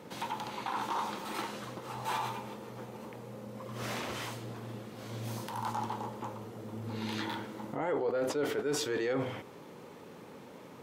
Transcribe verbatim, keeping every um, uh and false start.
Alright, well that's it for this video.